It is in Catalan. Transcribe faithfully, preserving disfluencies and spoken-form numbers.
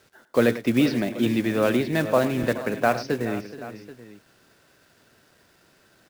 Col·lectivisme i individualisme poden interpretar-se de diferents